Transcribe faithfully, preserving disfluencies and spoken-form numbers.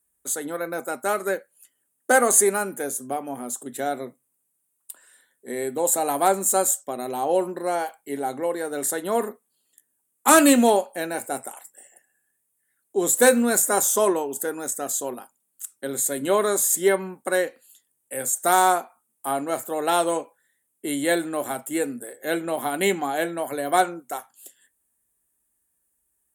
Señor, en esta tarde, pero sin antes vamos a escuchar eh, dos alabanzas para la honra y la gloria del Señor. Ánimo en esta tarde. Usted no está solo, usted no está sola. El Señor siempre está a nuestro lado y Él nos atiende, Él nos anima, Él nos levanta.